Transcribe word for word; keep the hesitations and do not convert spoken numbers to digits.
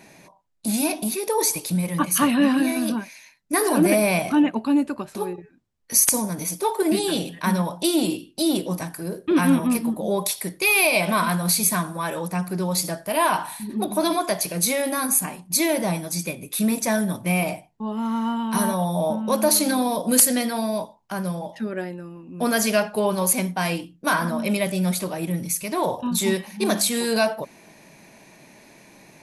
家、家同士で決めるんあ、ですよ。はいはいはいはい何々。はい。なの金、おで、金、お金とかそういと、うそうなんです。特に、データですね。うん。あの、いい、いいオタク、あの、うんうんうん結構こううん大きくて、まあ、あの、資産もあるオタク同士だったら、うんうんうんもう子供たちが十何歳、じゅう代の時点で決めちゃうので、うん。あわの、私ー、の娘の、あの、将来の同じ学校の先輩、まあ、あの、エミ息子。ラティの人がいるんですけど、あ、ほんじゅう、今ほん中学校